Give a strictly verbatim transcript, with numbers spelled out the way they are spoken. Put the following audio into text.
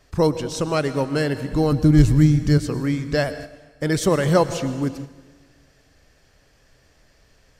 approach it. Somebody go, man, if you're going through this, read this or read that. And it sort of helps you with